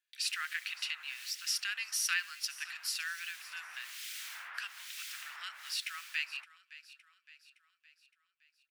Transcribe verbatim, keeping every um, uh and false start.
Straka continues, the stunning silence of the conservative movement, coupled with the relentless drum banging,